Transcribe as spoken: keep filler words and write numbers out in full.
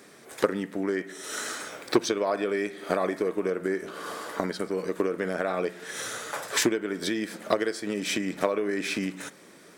V první půli to předváděli, hráli to jako derby a my jsme to jako derby nehráli. Všude byli dřív, agresivnější, hladovější.